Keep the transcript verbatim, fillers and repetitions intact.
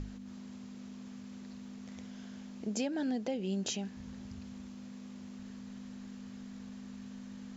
демоны да винчи